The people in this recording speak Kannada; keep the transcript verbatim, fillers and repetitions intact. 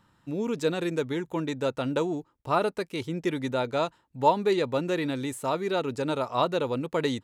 ಮೂರು ಜನರಿಂದ ಬೀಳ್ಕೊಂಡಿದ್ದ ತಂಡವು ಭಾರತಕ್ಕೆ ಹಿಂತಿರುಗಿದಾಗ ಬಾಂಬೆಯ ಬಂದರಿನಲ್ಲಿ ಸಾವಿರಾರು ಜನರ ಆದರವನ್ನು ಪಡೆಯಿತು.